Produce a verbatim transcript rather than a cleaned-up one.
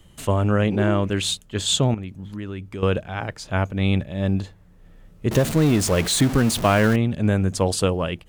fun right now. There's just so many really good acts happening, and it definitely is like super inspiring. And then it's also like